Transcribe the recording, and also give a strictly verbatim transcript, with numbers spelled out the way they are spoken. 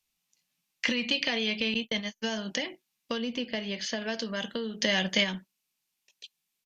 Kritikariek egiten ez badute, politikariek salbatu beharko dute artea.